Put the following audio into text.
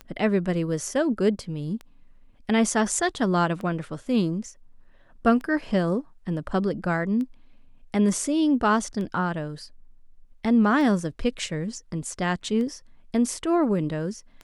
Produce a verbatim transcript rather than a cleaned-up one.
but everybody was so good to me, and I saw such a lot of wonderful things. Bunker Hill, and the Public Garden, and the Seeing Boston Autos, and miles of pictures, and statues, and store windows,